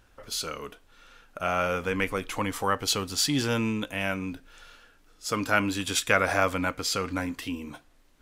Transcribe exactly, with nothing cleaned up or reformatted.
episode. Uh, they make like twenty-four episodes a season, and sometimes you just gotta have an episode nineteen.